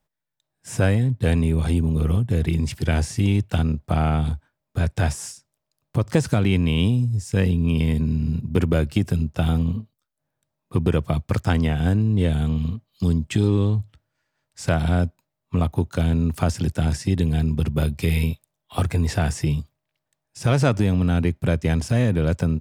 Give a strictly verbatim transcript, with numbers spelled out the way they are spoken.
Saya Dhani Wahyumunggoro dari Inspirasi Tanpa Batas. Podcast kali ini saya ingin berbagi tentang beberapa pertanyaan yang muncul saat melakukan fasilitasi dengan berbagai organisasi. Salah satu yang menarik perhatian saya adalah